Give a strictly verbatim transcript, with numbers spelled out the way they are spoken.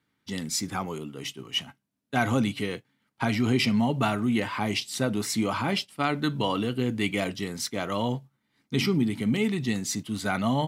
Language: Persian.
جنسی تمایل داشته باشن، در حالی که پژوهش ما بر روی هشتصد و سی و هشت فرد بالغ دگر جنسگرا نشون میده که میل جنسی تو زنا